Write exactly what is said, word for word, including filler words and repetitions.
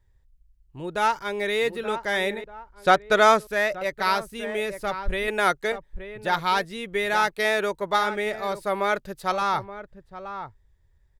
मुदा अङ्ग्रेजलोकनि सत्रह सय एकासीमे सफ्रेनक जहाजी बेड़ाकेँ रोकबामे असमर्थ छलाह।